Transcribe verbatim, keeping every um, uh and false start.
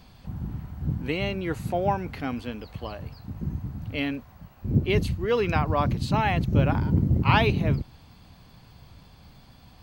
Then your form comes into play. And it's really not rocket science, but I, I have